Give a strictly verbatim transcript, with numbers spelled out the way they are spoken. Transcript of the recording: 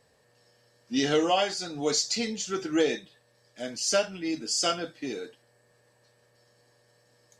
The horizon was tinged with red, and suddenly the sun appeared.